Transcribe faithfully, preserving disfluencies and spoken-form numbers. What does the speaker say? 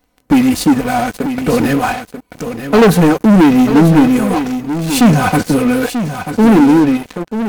ပြည်ရှိသလားဆိုတော့နေပါတော့နေပါအဲ့လိုဆိုရင်ဥပဒေတွေလူတွေရောရှိတာဆိုလို့ဥပဒေလူတွေ